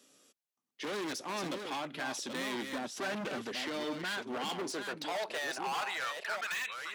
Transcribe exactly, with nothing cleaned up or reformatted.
Joining us on the podcast today, we've got friend of the show, Matt Robinson from Tallcan Audio coming in.